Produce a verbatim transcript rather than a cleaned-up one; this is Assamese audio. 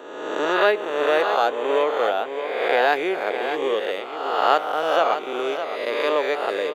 ঘূৰাই ঘূৰাই পাতবোৰৰ পৰা কেৰাহীৰ ঢাকনিবোৰতে ভাত আঞ্জা বাকি লৈ একেলগে খালে।